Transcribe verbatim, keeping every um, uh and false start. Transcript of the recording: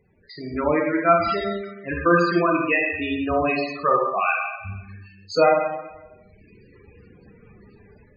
to noise reduction, and first you want to get the noise profile. So